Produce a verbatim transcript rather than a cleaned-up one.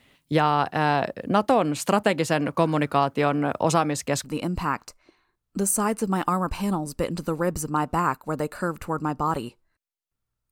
ja Naton strategisen kommunikaation osaamiskeskus. The impact. The sides of my armor panels bit into the ribs of my back where they curved toward my body.